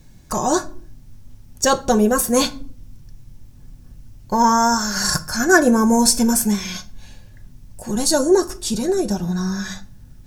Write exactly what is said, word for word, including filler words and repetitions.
こちょっと見ますね。ああ、かなり摩耗してますね。これじゃうまく切れないだろうな。